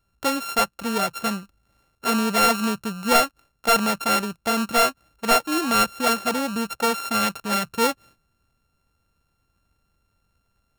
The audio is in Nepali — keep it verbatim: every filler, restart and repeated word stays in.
कई सक्रिय छन्। उनी राजनीतिज्ञ, कर्मचारी तन्त्र र यी माफियाहरू बीचको साँठगाँठो